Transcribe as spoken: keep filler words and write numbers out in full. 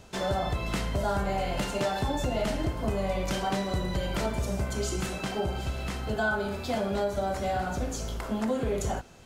그 다음에 제가 평소에 핸드폰을 좀 많이 봤는데 그것도 좀 버틸 수 있었고, 그 다음에 육 캠 오면서 제가 솔직히 공부를 잘